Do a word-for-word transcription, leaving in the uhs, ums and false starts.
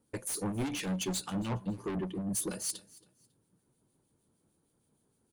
Sects or new churches are not included in this list.